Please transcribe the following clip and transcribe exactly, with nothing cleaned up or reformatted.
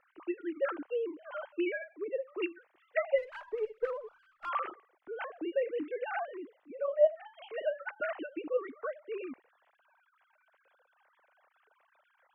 really don't mean uh, here. We just we say it. I say so. Um, last week they entered out, and you know, it had a bunch of people requesting.